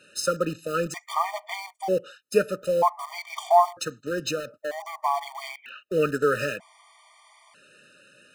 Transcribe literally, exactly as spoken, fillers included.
somebody finds it kind of painful, difficult, or maybe hard to bridge up all their body weight onto their head.